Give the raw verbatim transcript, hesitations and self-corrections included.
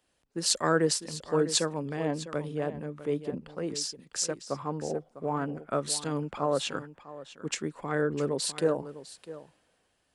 This artist employed several men, but he had no vacant place except the humble one of stone polisher, which required little skill.